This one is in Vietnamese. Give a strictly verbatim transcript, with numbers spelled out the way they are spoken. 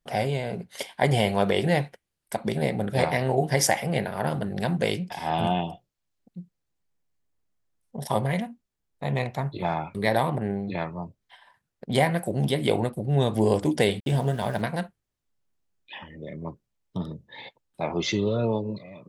thể ờ, ở nhà hàng ngoài biển đó em, cặp biển này mình có thể Dạ. ăn uống hải sản này nọ đó, mình ngắm biển, mình À. thoải mái lắm, phải an tâm. Dạ. Mình ra đó mình Dạ vâng. giá nó cũng giá dụ nó cũng ờ, vừa túi tiền chứ không đến nỗi là mắc lắm. À, dạ vâng. Ừ. Tại hồi xưa